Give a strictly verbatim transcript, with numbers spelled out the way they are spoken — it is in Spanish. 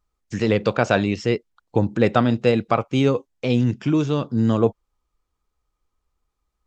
se le toca salirse completamente del partido e incluso no lo